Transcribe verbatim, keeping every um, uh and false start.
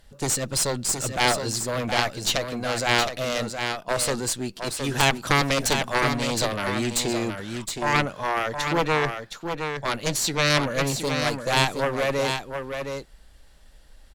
this episode's this about episode's is going back and checking those out. And out. also this week, also if you have week, commented you have on these on our YouTube, on our, YouTube, on our Twitter, on, our Twitter, on Instagram, or anything Instagram like that, or Reddit, or Reddit.